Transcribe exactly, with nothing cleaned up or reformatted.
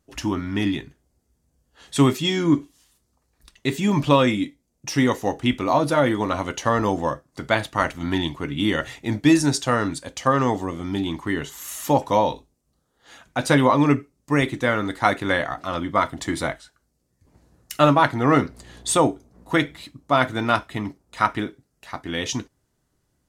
to a million. So if you if you employ three or four people, odds are you're going to have a turnover the best part of a million quid a year. In business terms, a turnover of a million quid is fuck all. I tell you what, I'm going to break it down in the calculator and I'll be back in two secs. And I'm back in the room. So, quick back of the napkin capul- capulation.